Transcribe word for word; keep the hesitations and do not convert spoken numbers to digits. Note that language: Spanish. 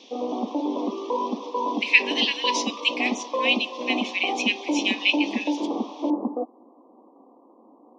Dejando de lado las ópticas, no hay ninguna diferencia apreciable entre los dos.